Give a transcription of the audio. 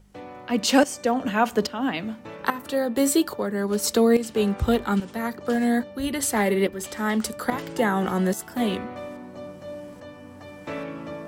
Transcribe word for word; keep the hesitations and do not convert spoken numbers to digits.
I just don't have the time. After a busy quarter with stories being put on the back burner, we decided it was time to crack down on this claim.